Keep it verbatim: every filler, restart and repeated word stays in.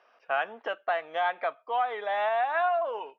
ฉันจะแต่งงานกับก้อยแล้ว